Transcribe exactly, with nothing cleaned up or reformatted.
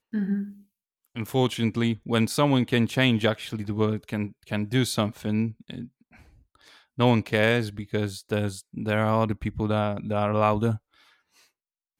Mm-hmm. Unfortunately, when someone can change actually the world, can can do something, it, no one cares because there's there are other people that, that are louder.